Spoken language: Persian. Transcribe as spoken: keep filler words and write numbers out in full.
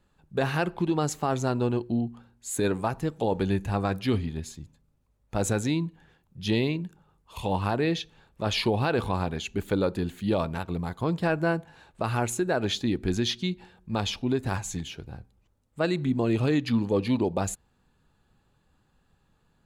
به هر کدوم از فرزندان او ثروت قابل توجهی رسید. پس از این جین، خواهرش و شوهر خواهرش به فیلادلفیا نقل مکان کردند و هر سه در رشته پزشکی مشغول تحصیل شدند. ولی بیماری‌های جور و جور و بس